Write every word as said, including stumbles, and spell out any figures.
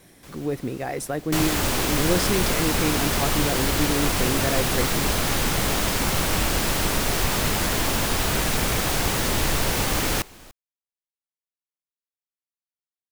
with me, guys. Like when, you, when you're listening to anything I'm talking about, when you're reading anything that I've written,